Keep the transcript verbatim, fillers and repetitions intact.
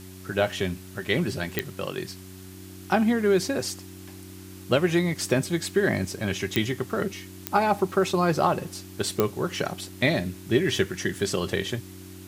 production, or game design capabilities. I'm here to assist. Leveraging extensive experience and a strategic approach, I offer personalized audits, bespoke workshops, and leadership retreat facilitation